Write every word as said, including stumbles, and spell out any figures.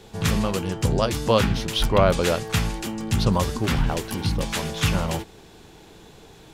Remember to hit the like button, subscribe. I got some other cool how-to stuff on this channel.